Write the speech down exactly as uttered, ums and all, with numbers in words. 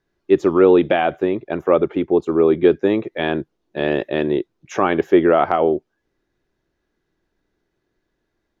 it's a really bad thing, and for other people, it's a really good thing. And and, and it, trying to figure out how